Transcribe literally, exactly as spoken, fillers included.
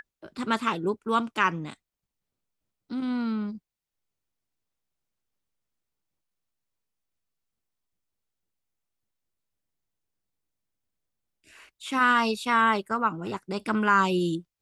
ถ้ามาถ่ายรูปร่วมกันน่ะอืมใช่ใช่ก็หวังว่าอยากได้กำไร